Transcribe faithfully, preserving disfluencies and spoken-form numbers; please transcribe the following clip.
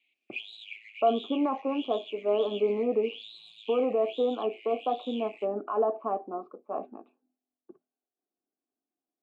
Beim Kinderfilmfestival in Venedig wurde der Film als bester Kinderfilm aller Zeiten ausgezeichnet.